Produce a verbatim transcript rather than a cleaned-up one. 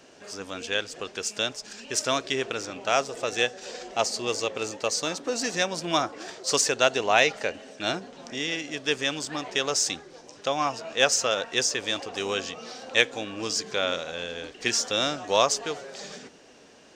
Os evangélicos protestantes estão aqui representados a fazer as suas apresentações, pois vivemos numa sociedade laica, né? e, e devemos mantê-la assim. Então essa, esse evento de hoje é com música é, cristã, gospel.